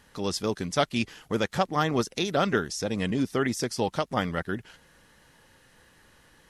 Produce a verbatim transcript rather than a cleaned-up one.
Nicholasville, Kentucky, where the cut line was eight under, setting a new thirty-six hole cut line record.